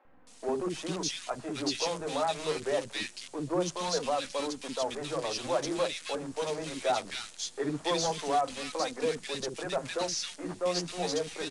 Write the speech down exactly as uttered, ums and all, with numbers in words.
O Dutino atingiu o Cão Demar e Norberto. Os dois foram levados para o Hospital Regional de Guariba, onde foram medicados. Eles foram autuados em flagrante por depredação e estão neste momento